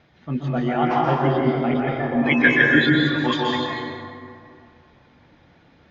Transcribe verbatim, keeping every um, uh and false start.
Von zwei Jahren arbeite ich im Bereich der Barometrische Lösungsforschung.